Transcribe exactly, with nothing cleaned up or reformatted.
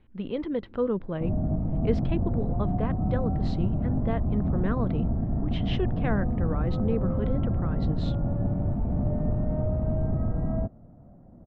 The intimate photoplay is capable of that delicacy and that informality which should characterize neighborhood enterprises.